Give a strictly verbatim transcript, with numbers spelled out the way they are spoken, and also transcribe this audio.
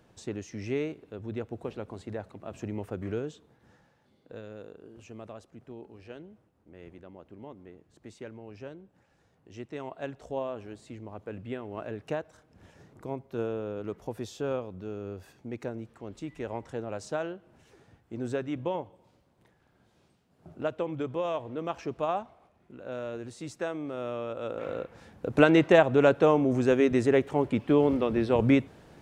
C'est le sujet, vous dire pourquoi je la considère comme absolument fabuleuse. Euh, je m'adresse plutôt aux jeunes, mais évidemment à tout le monde, mais spécialement aux jeunes. J'étais en L trois, je, si je me rappelle bien, ou en L quatre, quand euh, le professeur de mécanique quantique est rentré dans la salle. Il nous a dit, bon, l'atome de Bohr ne marche pas, euh, le système euh, planétaire de l'atome où vous avez des électrons qui tournent dans des orbites